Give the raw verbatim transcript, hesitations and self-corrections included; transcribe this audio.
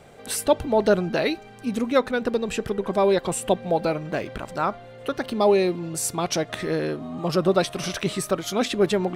Stop Modern Day i drugie okręty będą się produkowały jako Stop Modern Day, prawda? To taki mały smaczek, może dodać troszeczkę historyczności, będziemy mogli